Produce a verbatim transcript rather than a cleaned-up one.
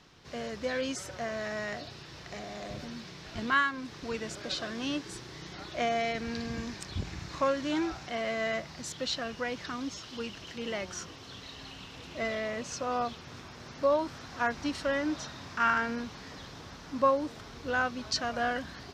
Uh, there is uh, uh, a mom with special needs um, holding uh, special greyhounds with three legs. Uh, so both are different and both love each other